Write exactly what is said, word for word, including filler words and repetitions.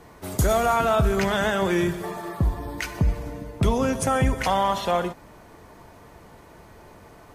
Girl, I love it when we do it, turn you on, shawty.